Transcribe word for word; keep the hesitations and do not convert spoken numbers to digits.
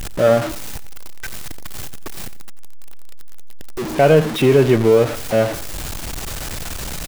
É. O cara tira de boa. É.